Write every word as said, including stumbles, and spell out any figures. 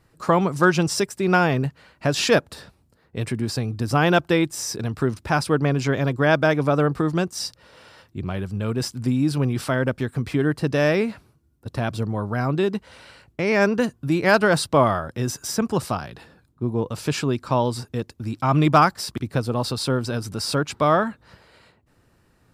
Chrome version sixty-nine has shipped, introducing design updates, an improved password manager, and a grab bag of other improvements. You might have noticed these when you fired up your computer today. The tabs are more rounded, and the address bar is simplified. Google officially calls it the Omnibox because it also serves as the search bar.